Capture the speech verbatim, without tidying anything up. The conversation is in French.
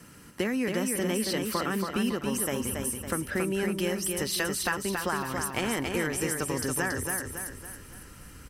They're your They're destination, your destination for unbeatable savings, savings, from premium, from premium gifts to show-stopping flowers and irresistible desserts.